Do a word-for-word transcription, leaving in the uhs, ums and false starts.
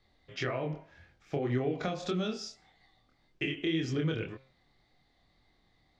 job for your customers, it is limited.